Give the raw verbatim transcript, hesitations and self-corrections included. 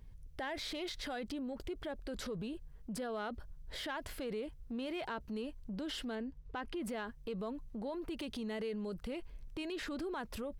তার শেষ ছয়টি মুক্তিপ্রাপ্ত ছবি জওয়াব, সাত ফেরে, মেরে আপনে, দুশমন, পাকিজা এবং গোমতী কে কিনারের মধ্যে তিনি শুধুমাত্র